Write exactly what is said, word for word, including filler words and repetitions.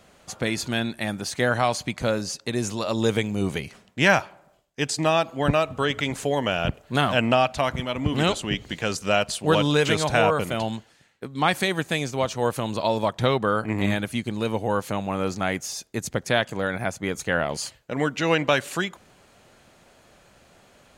Spaceman and the Scare House because it is a living movie. Yeah. It's not, we're not breaking format no. and not talking about a movie nope. this week because that's we're what living just a horror happened. Film. My favorite thing is to watch horror films all of October, mm-hmm. and if you can live a horror film one of those nights, it's spectacular, and it has to be at Scare House. And we're joined by Freak